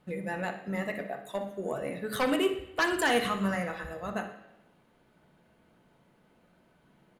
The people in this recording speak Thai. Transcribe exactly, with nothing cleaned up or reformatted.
หรือแม้แบบแม้แต่กับแบบครอบครัวเลยคือเขาไม่ได้ตั้งใจทำอะไรหรอกค่ะแต่ว่าแบบ